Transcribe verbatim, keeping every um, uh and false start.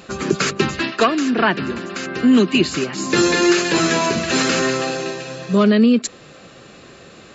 Com Ràdio. Notícies. Bona nit.